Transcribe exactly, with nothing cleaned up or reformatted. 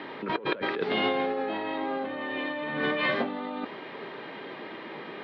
and protected.